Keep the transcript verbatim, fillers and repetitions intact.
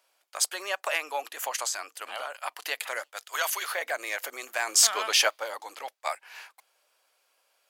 Jag springer ner på en gång till första centrum ja. där apoteket har öppet. Och jag får ju skägga ner för min väns skull ja. och köpa ögondroppar.